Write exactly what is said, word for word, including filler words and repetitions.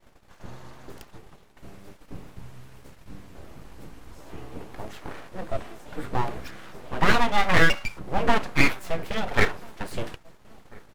hundertachtzehnhundertvierundachtzig